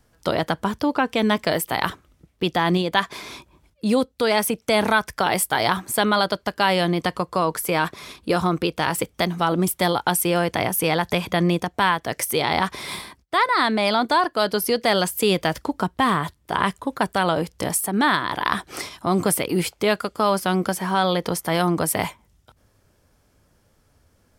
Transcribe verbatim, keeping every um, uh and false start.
Ja tapahtuu kaiken näköistä ja pitää niitä juttuja sitten ratkaista ja samalla totta kai on niitä kokouksia, johon pitää sitten valmistella asioita ja siellä tehdä niitä päätöksiä. Ja tänään meillä on tarkoitus jutella siitä, että kuka päättää, kuka taloyhtiössä määrää. Onko se yhtiökokous, onko se hallitus tai onko se